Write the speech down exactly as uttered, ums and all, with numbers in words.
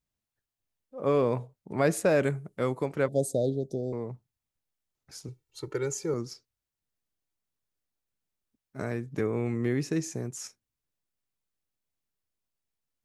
Oh, mas sério, eu comprei a passagem, eu tô su- super ansioso. Aí deu mil e seiscentos.